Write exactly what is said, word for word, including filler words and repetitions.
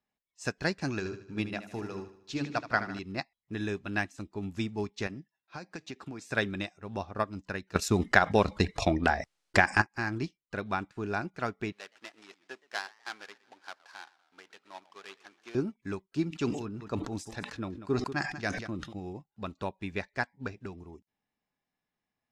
สไตร์ข้างเหลือมีเนฟโฟโลเชียงดับปรามลินเนในเลือบรรดาสังคมวีโบเจนให้ก็จะขโมยสไตร์มันเนระบบรัฐมนตรีกระทรวงการบริหารผ่องได้การอ้างนี้ตระบานฟื้นล้างกลายเป็นในแผนเงียบตึกการอเมริกบังคับท่าไม่ดึกนอมกเรย์ทางจึงลูกกิมจงอุนกำพงสถานขนมกรุณาอย่างถนนหัวบรรทอปีเวกัดเบดงรุย